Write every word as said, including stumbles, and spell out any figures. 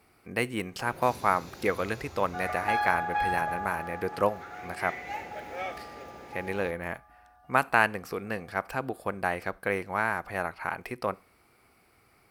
ได้ยินทราบข้อความเกี่ยวกับเรื่องที่ตนเนี่ยจะให้การเป็นพยานนั้นมาเนี่ยโดยตรงนะครับแค่นี้เลยนะฮะมาตราหนึ่งศูนย์หนึ่งครับถ้าบุคคลใดครับเกรงว่าพยานหลักฐานที่ตน